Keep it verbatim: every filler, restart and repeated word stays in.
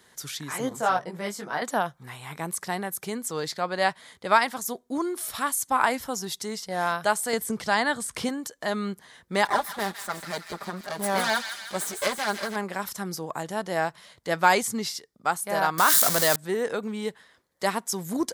zu schießen. Alter, so. In welchem Alter? Naja, ganz klein als Kind so. Ich glaube, der, der war einfach so unfassbar eifersüchtig, ja. dass da jetzt ein kleineres Kind ähm, mehr Aufmerksamkeit bekommt als ja. er, dass die Eltern irgendwann gerafft haben, so, Alter, der, der weiß nicht, was ja. der da macht, aber der will irgendwie, der hat so Wut